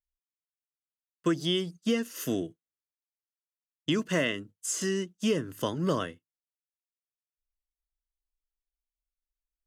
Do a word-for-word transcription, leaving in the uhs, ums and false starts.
不亦樂乎，有朋自遠方來。